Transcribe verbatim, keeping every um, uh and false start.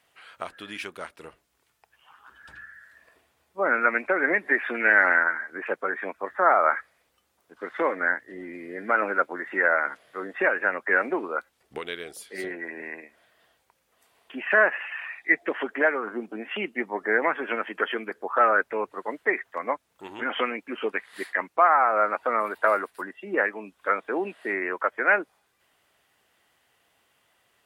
Astudillo Castro. Bueno, lamentablemente es una desaparición forzada de personas y en manos de la policía provincial, ya no quedan dudas. Bonaerense. Eh, sí. Quizás esto fue claro desde un principio, porque además es una situación despojada de todo otro contexto, ¿no? Uh-huh. Una zona incluso des- descampada, una zona donde estaban los policías, algún transeúnte ocasional.